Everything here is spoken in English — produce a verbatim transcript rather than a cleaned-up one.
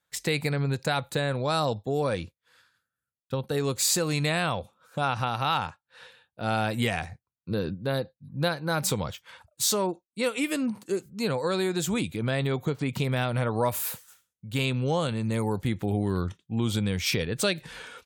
taking him in the top ten. Well, boy, don't they look silly now? Ha ha ha. Uh, yeah, not not not so much. So you know, even uh, you know, earlier this week, Immanuel Quickley came out and had a rough game one, and there were people who were losing their shit. It's like